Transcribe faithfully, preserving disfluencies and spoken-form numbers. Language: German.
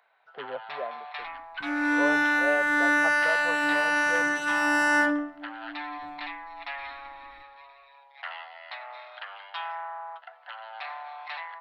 P D F vier angeklickt. Und ähm, dann kam zwanzig neunzehn